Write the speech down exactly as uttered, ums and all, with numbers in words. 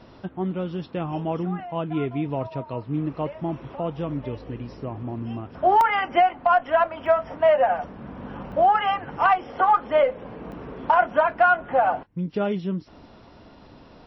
Անհրաժեշտ է համարում Ալիևի վարչակազմի նկատմամբ պատժամիջոցների սահմանումը։ Ուր է ձեր պատժամիջոցները, ուր են այսօր ձեր արձագանքը։ Մինչ այժմ